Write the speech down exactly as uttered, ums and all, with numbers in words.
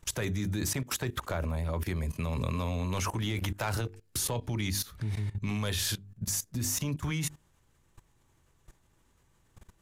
gostei de, de, sempre gostei de tocar, não é? Obviamente, não, não, não, não escolhi a guitarra só por isso, uhum. mas de, de, sinto isso.